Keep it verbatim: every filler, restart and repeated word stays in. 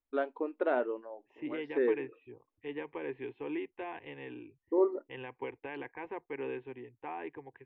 la encontraron o Sí, cómo es ella eso? apareció, ella apareció solita en el, Sola. en la puerta de la casa, pero desorientada y como que